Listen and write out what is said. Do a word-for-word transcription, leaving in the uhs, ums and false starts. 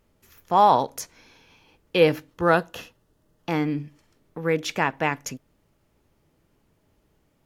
fault if Brooke and Ridge got back together.